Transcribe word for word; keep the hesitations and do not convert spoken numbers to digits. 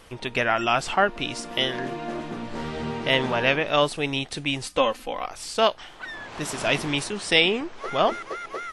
to get our last heart piece and and whatever else we need to be in store for us. So this is Aizumizu saying, well,